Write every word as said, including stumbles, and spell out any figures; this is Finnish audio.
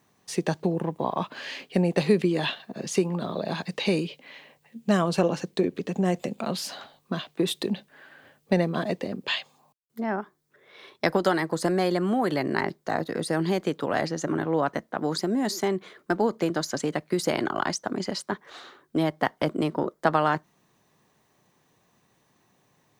sitä turvaa ja niitä hyviä signaaleja, että hei, nämä on sellaiset tyypit, että näiden kanssa mä pystyn menemään eteenpäin. Joo. Ja kutonen, kun se meille muille näyttäytyy, se on heti tulee se semmoinen luotettavuus. Ja myös sen, me puhuttiin tuossa siitä kyseenalaistamisesta, niin että, että niin kuin tavallaan